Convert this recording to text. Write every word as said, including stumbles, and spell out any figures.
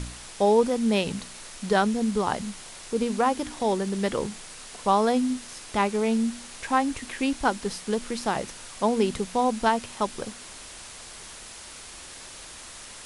old and maimed, dumb and blind, with a ragged hole in the middle, crawling, staggering, trying to creep up the slippery sides, only to fall back helpless.